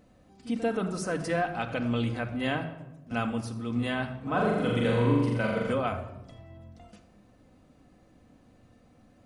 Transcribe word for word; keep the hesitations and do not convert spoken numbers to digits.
Kita tentu saja akan melihatnya, namun sebelumnya mari terlebih dahulu kita berdoa.